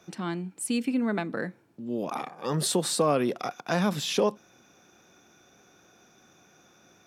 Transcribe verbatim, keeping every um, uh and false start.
Ton, see if you can remember. Wow, I'm so sorry. I, I have shot.